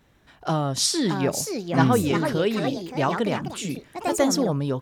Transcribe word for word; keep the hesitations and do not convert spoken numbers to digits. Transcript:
呃室友、呃、室友然后也可以聊个两句、嗯、但是我们有